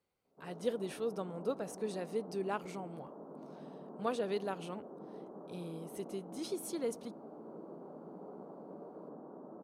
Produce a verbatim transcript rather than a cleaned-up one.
à dire des choses dans mon dos parce que j'avais de l'argent, moi. Moi, j'avais de l'argent et c'était difficile à expliquer.